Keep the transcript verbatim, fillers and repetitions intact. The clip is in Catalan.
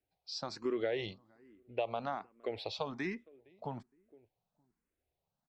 S'esgrogueí, demanà, com se sol dir, confort.